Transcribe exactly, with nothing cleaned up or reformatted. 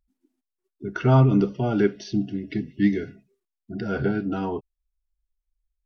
The crowd on the far left seemed to get bigger, and I heard now